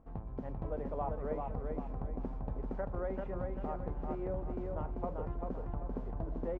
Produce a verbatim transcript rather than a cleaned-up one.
and political operation. Its preparations are concealed, not published. Its mistakes